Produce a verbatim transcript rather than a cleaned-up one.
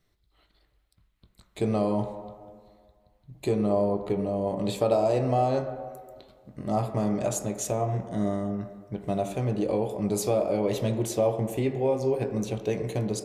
Genau, genau, genau. Und ich war da einmal nach meinem ersten Examen ähm, mit meiner Family auch. Und das war, aber ich meine, gut, es war auch im Februar so, hätte man sich auch denken können, dass